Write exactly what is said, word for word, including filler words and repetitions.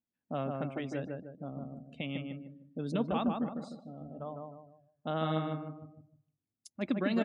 uh, countries that uh, came. It was no problem for us uh, at all. Um, I could bring up